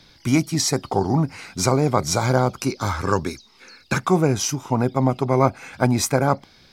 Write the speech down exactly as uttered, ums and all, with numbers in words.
pěti set korun zalévat zahrádky a hroby. Takové sucho nepamatovala ani stará